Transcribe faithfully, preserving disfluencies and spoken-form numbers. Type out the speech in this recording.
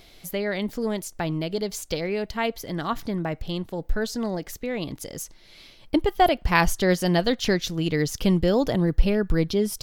They are influenced by negative stereotypes and often by painful personal experiences. Empathetic pastors and other church leaders can build and repair bridges